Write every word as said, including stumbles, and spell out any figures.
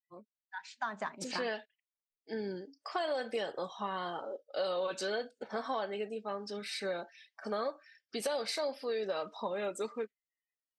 适当讲一下。就是嗯，快乐点的话，呃，我觉得很好玩的一个地方就是，可能比较有胜负欲的朋友就会